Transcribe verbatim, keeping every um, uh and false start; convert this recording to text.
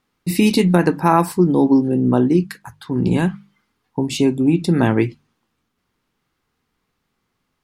Defeated by the powerful nobleman Malik Attunya, whom she agreed to marry.